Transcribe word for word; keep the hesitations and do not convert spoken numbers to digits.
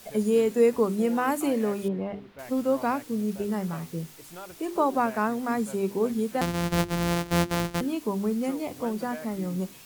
အရေးအသွေးကိုမြင်မာစေလိုရင်းနဲ့သူတို့ကကူညီပေးနိုင်ပါသည်တင်ပေါ်ပါကောင်းမှရေကိုရေတက်မြစ်ကိုငွေညံ့ညက်ကုန်ကြခံရုံနဲ့